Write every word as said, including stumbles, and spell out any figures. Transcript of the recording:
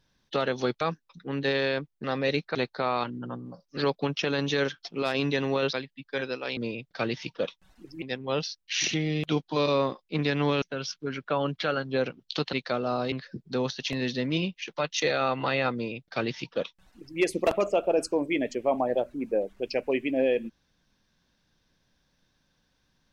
doare Voipa, unde în America pleca în joc un challenger la Indian Wells, calificări de la I M I calificări Indian Wells, și după Indian Wells se juca un challenger tot adică la I N G de o sută cincizeci de mii și după aceea Miami calificări. E suprafața care îți convine, ceva mai rapidă, căci apoi vine